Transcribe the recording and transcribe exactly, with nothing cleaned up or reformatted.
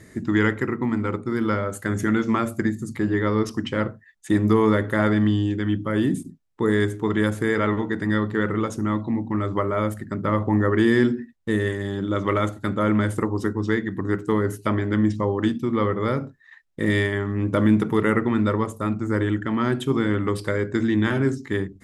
Si tuviera que recomendarte de las canciones más tristes que he llegado a escuchar, siendo de acá, de mi, de mi país, pues podría ser algo que tenga que ver relacionado como con las baladas que cantaba Juan Gabriel, eh, las baladas que cantaba el maestro José José, que por cierto es también de mis favoritos, la verdad. Em, también te podría recomendar bastantes de Ariel Camacho, de Los Cadetes Linares, que